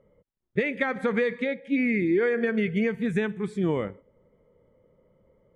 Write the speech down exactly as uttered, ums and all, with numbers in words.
Vem cá para você ver o que, que eu e a minha amiguinha fizemos para o senhor.